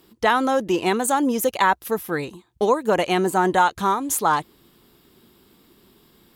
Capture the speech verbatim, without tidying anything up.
Download the Amazon Music app for free or go to amazon dot com slash